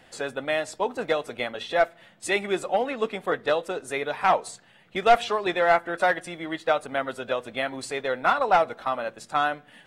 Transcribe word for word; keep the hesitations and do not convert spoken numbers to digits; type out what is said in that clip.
Says the man spoke to Delta Gamma's chef, saying he was only looking for a Delta Zeta house. He left shortly thereafter. Tiger T V reached out to members of Delta Gamma who say they're not allowed to comment at this time.